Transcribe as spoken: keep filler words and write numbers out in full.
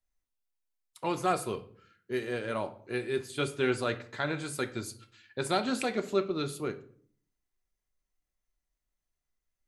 Oh, it's not slow i- i- at all. It, it's just there's like kind of just like this. It's not just like a flip of the switch.